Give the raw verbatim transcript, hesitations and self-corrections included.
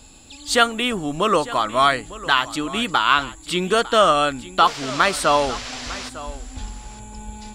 Chẳng đi hú mơ lộ còn vòi, đã chịu đi bảng, chính gỡ tờn, tóc hú mai sầu.